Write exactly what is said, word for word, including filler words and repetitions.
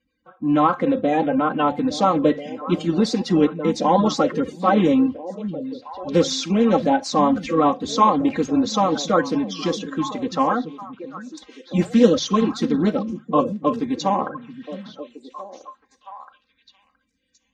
knocking the band, I'm not knocking the song, but if you listen to it, it's almost like they're fighting the swing of that song throughout the song, because when the song starts and it's just acoustic guitar, you feel a swing to the rhythm of, of the guitar.